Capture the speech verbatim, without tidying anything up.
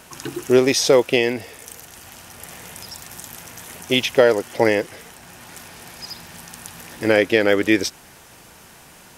really soak in each garlic plant. And I, again, I would do this